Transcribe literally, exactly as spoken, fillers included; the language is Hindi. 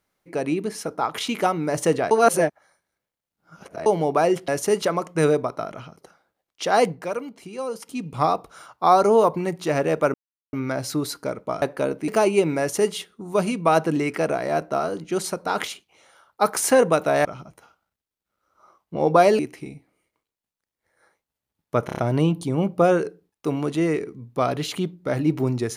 करीब शताक्षी का मैसेज आया। बस है वो मोबाइल ऐसे चमकते हुए बता रहा था। चाय गर्म थी और उसकी भाप आरोह अपने चेहरे पर महसूस कर पा करती का ये मैसेज वही बात लेकर आया था जो शताक्षी अक्सर बताया रहा था। मोबाइल थी, पता नहीं क्यों पर तुम मुझे बारिश की पहली बूंद जैसे